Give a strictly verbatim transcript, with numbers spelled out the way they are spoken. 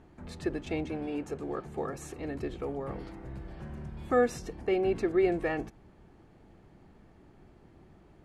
to the changing needs of the workforce in a digital world. First, they need to reinvent